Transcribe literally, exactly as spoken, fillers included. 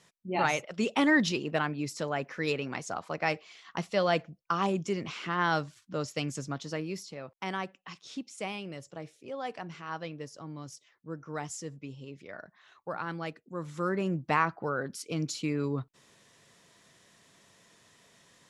Yes. Right. The energy that I'm used to like creating myself. Like I, I feel like I didn't have those things as much as I used to. And I, I keep saying this, but I feel like I'm having this almost regressive behavior where I'm like reverting backwards into